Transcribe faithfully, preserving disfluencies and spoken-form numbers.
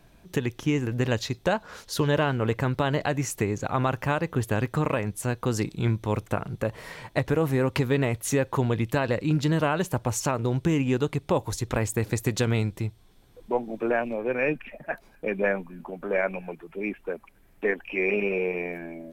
tutte le chiese della città suoneranno le campane a distesa a marcare questa ricorrenza così importante. È però vero che Venezia, come l'Italia in generale, sta passando un periodo che poco si presta ai festeggiamenti. Buon compleanno a Venezia, ed è un compleanno molto triste perché